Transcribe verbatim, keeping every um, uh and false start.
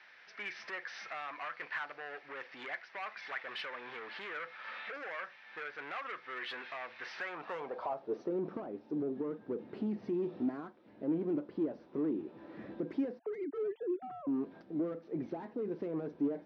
U S B sticks um, are compatible with the Xbox, like I'm showing you here, or there's another version of the same thing that costs the same price that will work with P C, Mac, and even the P S three. The P S three version um, works exactly the same as the Xbox.